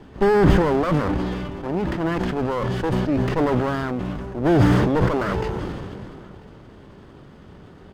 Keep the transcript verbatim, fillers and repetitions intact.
For a lover, when you connect with a fifty kilogram wolf lookalike,